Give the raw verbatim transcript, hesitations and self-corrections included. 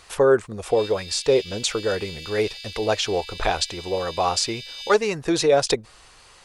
Inferred from the foregoing statements regarding the great intellectual capacity of Laura Bassi, or the enthusiastic